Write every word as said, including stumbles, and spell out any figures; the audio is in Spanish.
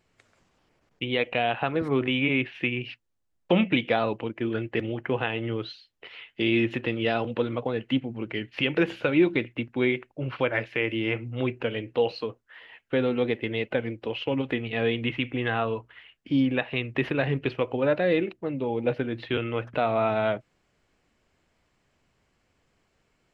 Y acá James Rodríguez es complicado porque durante muchos años eh, se tenía un problema con el tipo, porque siempre se ha sabido que el tipo es un fuera de serie, es muy talentoso, pero lo que tiene de talentoso lo tenía de indisciplinado y la gente se las empezó a cobrar a él cuando la selección no estaba